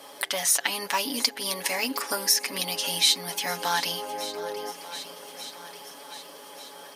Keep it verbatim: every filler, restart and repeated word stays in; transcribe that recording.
I invite you to be in very close communication with your body.